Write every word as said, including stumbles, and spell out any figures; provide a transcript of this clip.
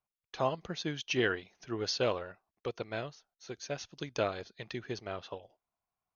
Tom pursues Jerry through a cellar, but the mouse successfully dives into his mousehole.